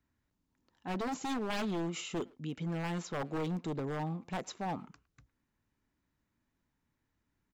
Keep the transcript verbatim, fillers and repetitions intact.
I don't see why you should be penalized for going to the wrong platform.